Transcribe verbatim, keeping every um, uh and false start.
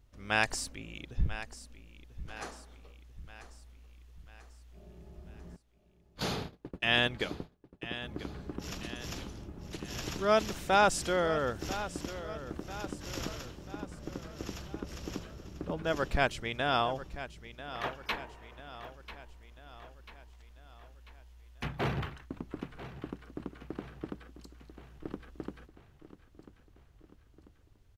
Max speed. Max speed. Max speed. Max speed. Max speed. Max speed. And go. And go. And go. And run faster. Run faster. Run faster. Faster. Faster. They'll never catch me now. Never catch me now. Never catch me now. Never catch me now. Never catch me now. Never catch me now.